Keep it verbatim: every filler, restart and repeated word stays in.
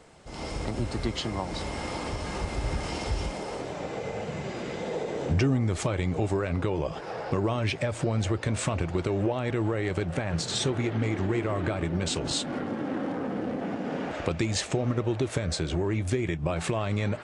and interdiction laws. During the fighting over Angola, Mirage F ones were confronted with a wide array of advanced Soviet-made radar-guided missiles. But these formidable defenses were evaded by flying in